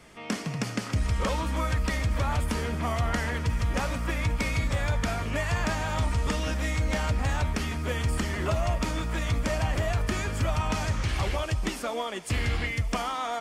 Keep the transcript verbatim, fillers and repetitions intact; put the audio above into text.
I wanted peace, I wanted to be fine.